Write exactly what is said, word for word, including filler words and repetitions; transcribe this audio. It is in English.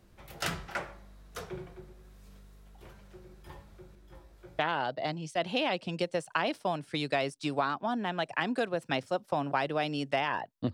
Job, and he said, hey, I can get this iPhone for you guys. Do you want one? And I'm like, I'm good with my flip phone. Why do I need that?